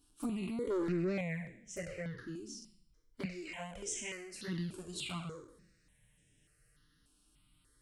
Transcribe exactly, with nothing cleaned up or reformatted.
"Very rare," said Heracles, and he held his hands ready for the struggle.